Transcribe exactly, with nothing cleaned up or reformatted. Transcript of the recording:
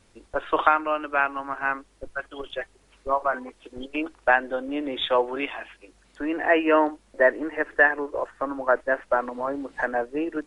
سخنران برنامه هم خدمت حجت الله و المسلمین بندانی نیشابوری هستیم. تو این ایام در این هفده روز آستان مقدس برنامه‌های متنوعی رو